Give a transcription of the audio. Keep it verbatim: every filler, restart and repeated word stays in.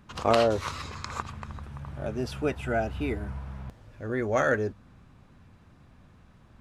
are, are this switch right here. I rewired it